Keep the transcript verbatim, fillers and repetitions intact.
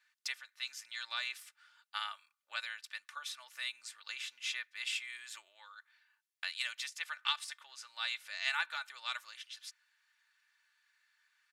different things in your life, um, whether it's been personal things, relationship issues, or, uh, you know, just different obstacles in life. And I've gone through a lot of relationships.